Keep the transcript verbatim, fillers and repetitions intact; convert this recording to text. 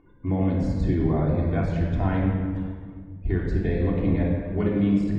moments to uh, invest your time here today looking at what it means to